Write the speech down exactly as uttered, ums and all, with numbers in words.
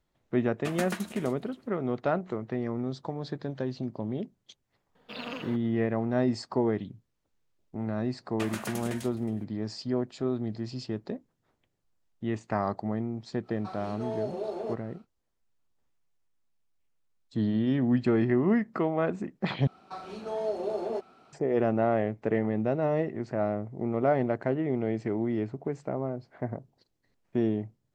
Pues ya tenía sus kilómetros, pero no tanto. Tenía unos como setenta y cinco mil y era una Discovery. Una Discovery como del dos mil dieciocho, dos mil diecisiete y estaba como en setenta millones por ahí. Sí, uy, yo dije, uy, ¿cómo así? Era nave, tremenda nave. O sea, uno la ve en la calle y uno dice, uy, eso cuesta más. Sí,